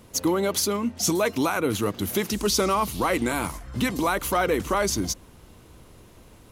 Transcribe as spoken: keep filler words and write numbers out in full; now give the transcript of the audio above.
It's going up soon? Select ladders are up to fifty percent off right now. Get Black Friday prices